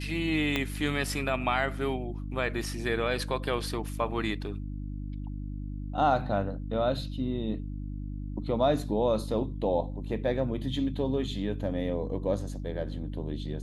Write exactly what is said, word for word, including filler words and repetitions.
De filme assim da Marvel, vai, desses heróis, qual que é o seu favorito? Ah, cara, eu acho que o que eu mais gosto é o Thor, porque pega muito de mitologia também. Eu, eu gosto dessa pegada de mitologia,